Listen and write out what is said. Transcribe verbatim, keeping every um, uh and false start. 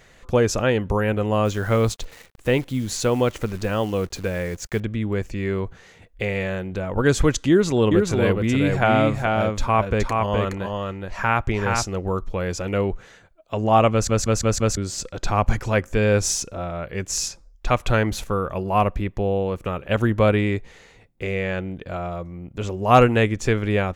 Place. I am Brandon Laws, your host. Thank you so much for the download today. It's good to be with you. And uh, we're going to switch gears a little gears bit today. Little bit we, today. Have we have a topic, a topic on, on happiness hap- in the workplace. I know a lot of us, us, us, us, us use a topic like this. Uh, it's tough times for a lot of people, if not everybody. And um, there's a lot of negativity out